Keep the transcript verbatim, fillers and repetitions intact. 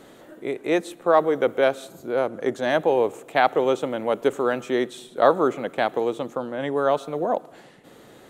it's probably the best um, example of capitalism and what differentiates our version of capitalism from anywhere else in the world.